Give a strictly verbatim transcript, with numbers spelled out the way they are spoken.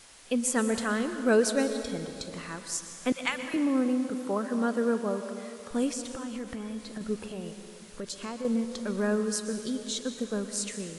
In summertime, Rose Red attended to the house, and every morning before her mother awoke, placed by her bed a bouquet, which had in it a rose from each of the rose trees.